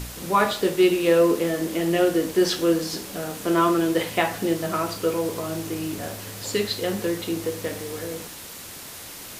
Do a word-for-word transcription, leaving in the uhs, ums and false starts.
watch the video and, and know that this was a phenomenon that happened in the hospital on the uh, sixth and thirteenth of February.